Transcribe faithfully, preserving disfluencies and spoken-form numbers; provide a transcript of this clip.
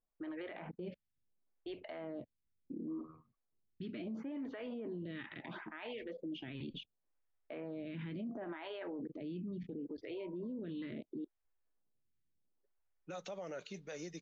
من غير اهداف، بيبقى بيبقى انسان زي ال- عايش بس مش عايش. آه، هل انت معايا وبتأيدني في الجزئية دي ولا ايه؟ لا طبعا اكيد بايدك